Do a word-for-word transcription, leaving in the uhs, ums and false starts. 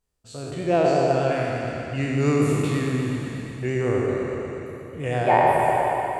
So in two thousand nine, you moved to New York. Yeah. Yes.